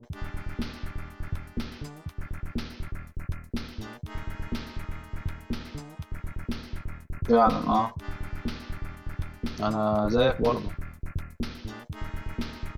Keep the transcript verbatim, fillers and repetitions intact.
فعلا اه. انا زيك برضه.